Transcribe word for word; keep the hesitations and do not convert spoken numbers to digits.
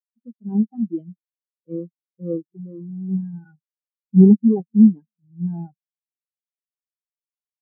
Lo que hay también es eh, como una, una gelatina, una,